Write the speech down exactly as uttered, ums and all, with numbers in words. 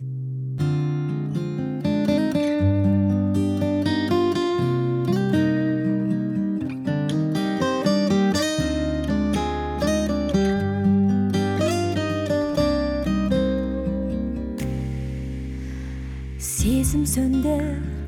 сезім сөнді